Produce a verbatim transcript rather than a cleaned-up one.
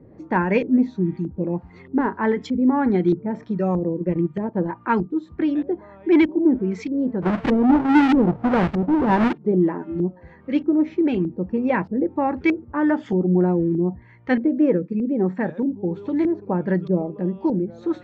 acquistare nessun titolo, ma alla cerimonia dei Caschi d'Oro organizzata da Autosprint venne comunque insignito dal premio miglior pilota italiano dell'anno, riconoscimento che gli apre le porte alla Formula uno, tant'è vero che gli viene offerto un posto nella squadra Jordan come sostituto